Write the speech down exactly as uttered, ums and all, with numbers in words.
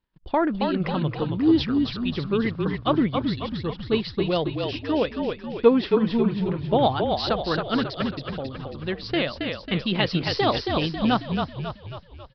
Part of the income of the loser would be diverted from other uses to replace the wealth destroyed. Those from whom he would have bought suffer an unexpected fall of their sales, and he has himself gained nothing.